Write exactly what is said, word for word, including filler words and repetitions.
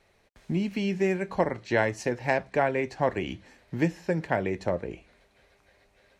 Ni fydd eu recordiau sydd heb gael eu torri fyth yn cael eu torri.